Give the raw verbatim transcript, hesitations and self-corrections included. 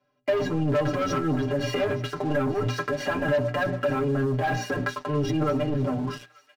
És un dels dos grups de serps coneguts que s'han adaptat per alimentar-se exclusivament d'ous.